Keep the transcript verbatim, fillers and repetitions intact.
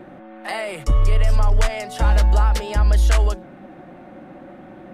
Hey, get in my way and try to block me, I'ma show a